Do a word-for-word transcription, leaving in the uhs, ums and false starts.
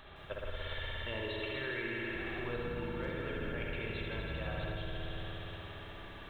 and is carried with the regular crankcase vent gaskets.